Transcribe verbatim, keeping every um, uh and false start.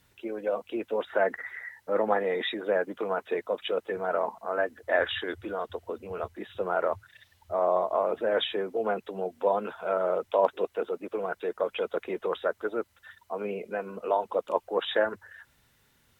ki, hogy a két ország, a Románia és Izrael diplomáciai kapcsolatai már a, a legelső pillanatokhoz nyúlnak vissza, már a, a, az első momentumokban uh, tartott ez a diplomáciai kapcsolat a két ország között, ami nem lankadt akkor sem.